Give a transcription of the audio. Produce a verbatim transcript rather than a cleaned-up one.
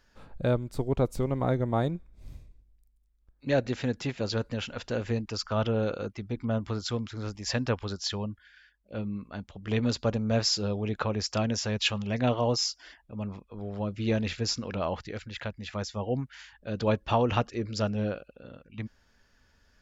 ähm, zur Rotation im Allgemeinen? Ja, definitiv. Also wir hatten ja schon öfter erwähnt, dass gerade äh, die Big Man-Position bzw. die Center-Position ähm, ein Problem ist bei den Mavs. Äh, Willie Cauley-Stein ist ja jetzt schon länger raus, äh, man, wo, wo wir ja nicht wissen oder auch die Öffentlichkeit nicht weiß, warum. Äh, Dwight Powell hat eben seine äh,